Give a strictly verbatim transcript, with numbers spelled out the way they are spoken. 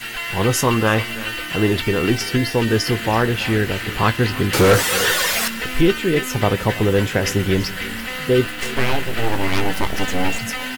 on a Sunday. I mean, there's been at least two Sundays so far this year that the Packers have been poor. The Patriots have had a couple of interesting games. They've